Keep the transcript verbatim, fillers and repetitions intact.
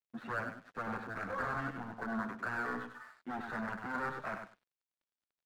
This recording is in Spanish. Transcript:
sean establecidos y comunicados y sometidos a